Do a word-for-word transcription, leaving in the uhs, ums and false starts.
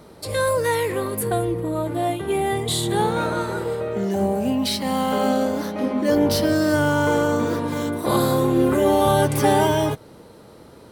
将来揉曾过了眼霜，楼影下良辰啊，恍若他。